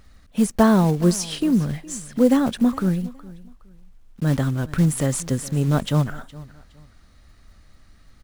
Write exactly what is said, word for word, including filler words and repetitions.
His bow was humorous, without mockery. Madame la Princesse does me much honor.